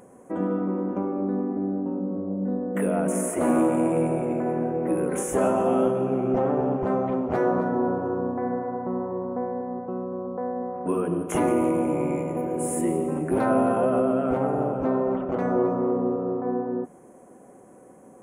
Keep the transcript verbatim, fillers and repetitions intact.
Kasih gersang, benci singgah.